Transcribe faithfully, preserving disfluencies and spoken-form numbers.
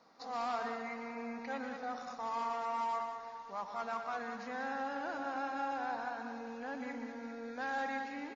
كالفخار وخلق الجان من مارج